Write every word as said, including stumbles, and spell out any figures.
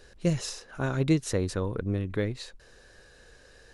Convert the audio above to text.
Yes, I, I did say so, admitted Grace.